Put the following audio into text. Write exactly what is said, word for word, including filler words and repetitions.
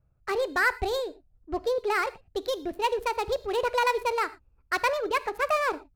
अरे बाप रे, booking clerk ticket दुसऱ्या दिवसासाठी पुढे ढकलायला विसरला. आता मी उद्या कसा जाणार?